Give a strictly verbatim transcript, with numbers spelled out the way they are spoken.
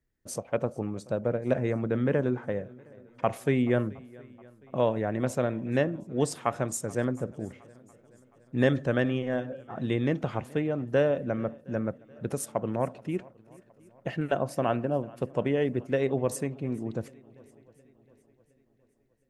صحتك ومستقبلك، لا هي مدمرة للحياة حرفيا. اه يعني مثلا نام واصحى خمسة زي ما انت بتقول، نام تمانية، لان انت حرفيا ده لما لما بتصحى بالنهار كتير. احنا اصلا عندنا في الطبيعي بتلاقي اوفر ثينكينج وتفكير